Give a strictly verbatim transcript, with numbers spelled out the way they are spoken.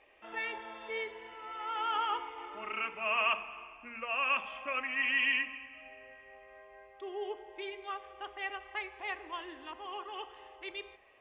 Tu fino a stasera stai fermo al lavoro e mi